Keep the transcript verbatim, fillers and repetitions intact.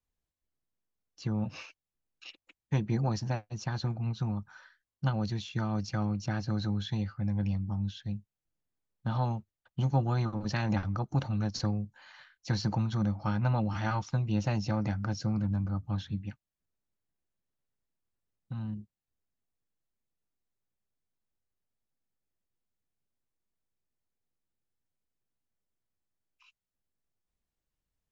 就对，比如我是在加州工作，那我就需要交加州州税和那个联邦税。然后，如果我有在两个不同的州就是工作的话，那么我还要分别再交两个州的那个报税表。嗯，